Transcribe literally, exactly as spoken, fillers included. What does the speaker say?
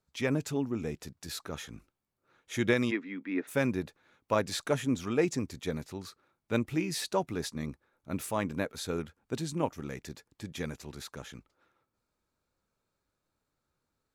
Genital-related discussion. Should any of you be offended by discussions relating to genitals, then please stop listening and find an episode that is not related to genital discussion.